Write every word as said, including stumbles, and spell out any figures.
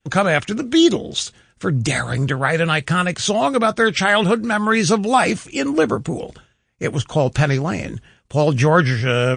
come after the Beatles for daring to write an iconic song about their childhood memories of life in Liverpool. It was called Penny Lane. Paul George uh,